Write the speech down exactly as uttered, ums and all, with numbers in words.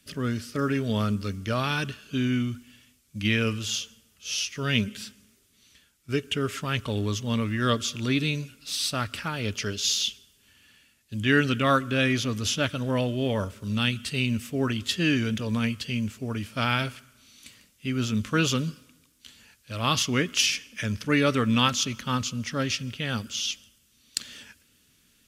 through thirty-one, the God who gives strength. Viktor Frankl was one of Europe's leading psychiatrists. And during the dark days of the Second World War, from nineteen forty-two until nineteen forty-five, he was in prison at Auschwitz and three other Nazi concentration camps.